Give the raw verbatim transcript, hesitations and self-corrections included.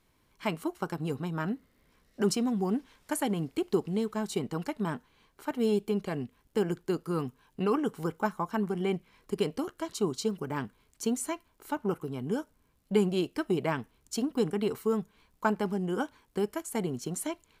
hạnh phúc và gặp nhiều may mắn. Đồng chí mong muốn các gia đình tiếp tục nêu cao truyền thống cách mạng, phát huy tinh thần tự lực tự cường, nỗ lực vượt qua khó khăn vươn lên, thực hiện tốt các chủ trương của Đảng, chính sách, pháp luật của nhà nước. Đề nghị cấp ủy Đảng, chính quyền các địa phương quan tâm hơn nữa tới các gia đình chính sách,